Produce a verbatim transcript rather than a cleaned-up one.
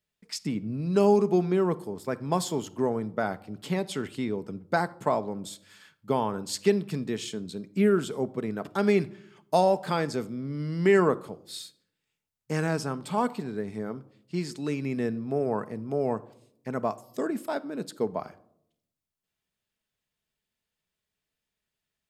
sixty notable miracles like muscles growing back and cancer healed and back problems gone and skin conditions and ears opening up. I mean, all kinds of miracles. And as I'm talking to him, he's leaning in more and more, and about thirty-five minutes go by.